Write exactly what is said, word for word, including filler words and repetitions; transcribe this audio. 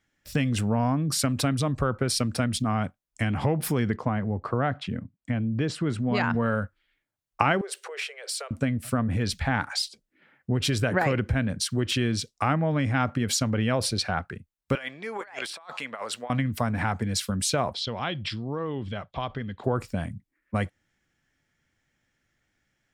things wrong, sometimes on purpose, sometimes not. And hopefully the client will correct you. And this was one yeah. where I was pushing at something from his past, which is that right. codependence, which is I'm only happy if somebody else is happy. But I knew what right. he was talking about was wanting to find the happiness for himself. So I drove that popping the cork thing. Like,